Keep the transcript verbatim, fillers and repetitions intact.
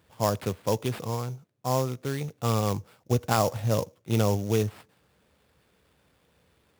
hard to focus on all of the three um, without help. You know, with